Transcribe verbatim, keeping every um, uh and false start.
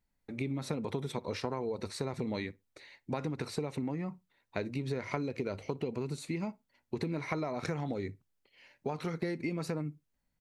هتجيب مثلا البطاطس، هتقشرها وهتغسلها في الميه. بعد ما تغسلها في الميه، هتجيب زي حله كده، هتحط البطاطس فيها وتملى الحله على اخرها ميه. وهتروح جايب ايه مثلا،